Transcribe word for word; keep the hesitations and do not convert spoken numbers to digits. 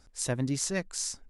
seventy-six.